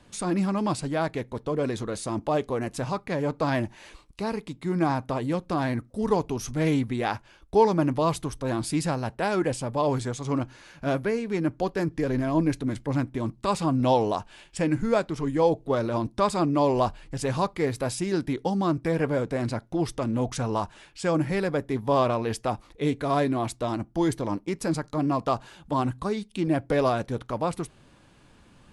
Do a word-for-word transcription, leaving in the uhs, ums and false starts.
jossain ihan omassa jääkiekko-todellisuudessaan paikoin, että se hakee jotain kärkikynää tai jotain kurotusveiviä kolmen vastustajan sisällä täydessä vauhdissa, jossa sun veivin potentiaalinen onnistumisprosentti on tasan nolla. Sen hyöty sun joukkueelle on tasan nolla, ja se hakee sitä silti oman terveytensä kustannuksella. Se on helvetin vaarallista, eikä ainoastaan Puistolan itsensä kannalta, vaan kaikki ne pelaajat, jotka vastustavat